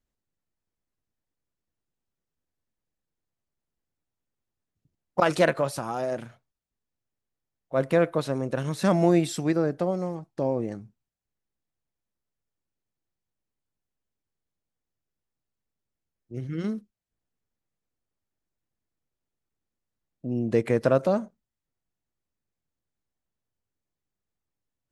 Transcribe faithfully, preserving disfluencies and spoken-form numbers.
Cualquier cosa, a ver. Cualquier cosa, mientras no sea muy subido de tono, todo bien. Ujú. ¿De qué trata?